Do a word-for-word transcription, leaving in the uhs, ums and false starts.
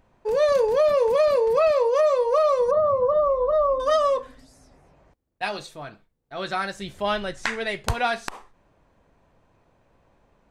That was fun. That was honestly fun. Let's see where they put us.